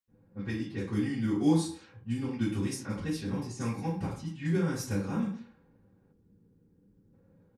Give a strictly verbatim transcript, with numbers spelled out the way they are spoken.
Un pays qui a connu une hausse du nombre de touristes impressionnante et c'est en grande partie dû à Instagram.